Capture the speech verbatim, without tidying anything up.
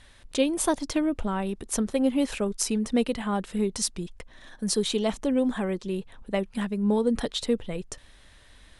Jane started to reply, but something in her throat seemed to make it hard for her to speak, and so she left the room hurriedly without having more than touched her plate.